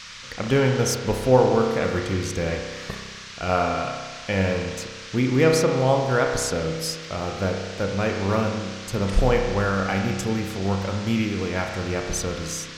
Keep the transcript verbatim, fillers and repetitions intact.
I'm doing this before work every Tuesday, uh, and we we have some longer episodes uh, that, that might run to the point where I need to leave for work immediately after the episode is,